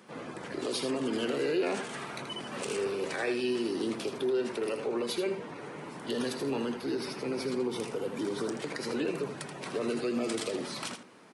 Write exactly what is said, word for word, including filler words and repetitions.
En la zona minera de allá eh, hay inquietud entre la población y en este momento ya se están haciendo los operativos. Ahorita que saliendo ya les doy más detalles.